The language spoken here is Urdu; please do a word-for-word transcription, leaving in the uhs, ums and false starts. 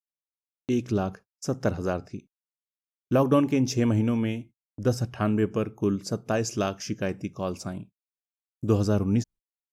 ایک لاکھ ستر ہزار تھی۔ لاک ڈاؤن کے ان چھ مہینوں میں دس اٹھانوے پر کل ستائیس لاکھ شکایتی کالز آئیں۔ دو ہزار انیس